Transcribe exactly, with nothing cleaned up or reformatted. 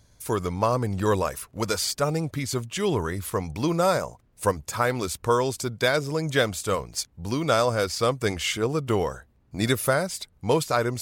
For the mom in your life with a stunning piece of jewelry from Blue Nile. From timeless pearls to dazzling gemstones, Blue Nile has something she'll adore. Need it fast? Most items